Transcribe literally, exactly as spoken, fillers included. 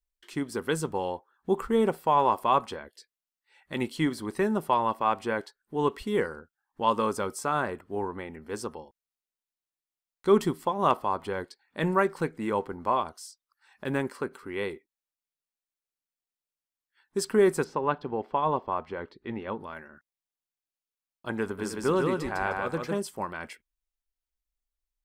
cubes are visible will create a fall-off object. Any cubes within the fall-off object will appear, while those outside will remain invisible. Go to Fall-Off Object and right-click the open box, and then click Create. This creates a selectable fall-off object in the outliner. Under the Visibility, Visibility tab are the Transform attributes.